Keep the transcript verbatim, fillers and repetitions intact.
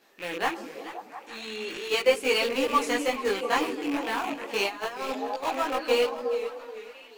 ¿verdad? Y, y es decir, él mismo se ha sentido tan intimidado que ha dado todo lo que él